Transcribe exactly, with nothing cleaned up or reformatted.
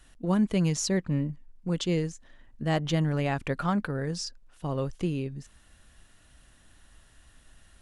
One thing is certain, which is that generally after conquerors follow thieves.